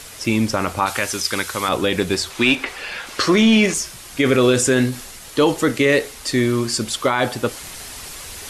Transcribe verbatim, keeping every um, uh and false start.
Teams on a podcast that's going to come out later this week. Please give it a listen. Don't forget to subscribe to the